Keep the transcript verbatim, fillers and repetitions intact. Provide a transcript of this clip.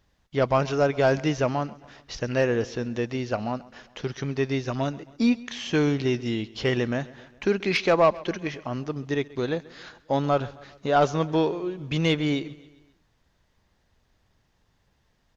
Yabancılar geldiği zaman işte nerelisin dediği zaman, Türk'üm dediği zaman ilk söylediği kelime Türk iş kebap, Türk iş, anladın mı? Direkt böyle onlar ya aslında bu bir nevi